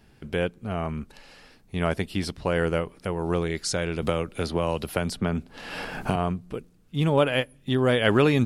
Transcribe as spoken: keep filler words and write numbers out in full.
a bit. Um, you know, I think he's a player that that we're really excited about as well, a defenseman. Um, but you know what? I, you're right. I really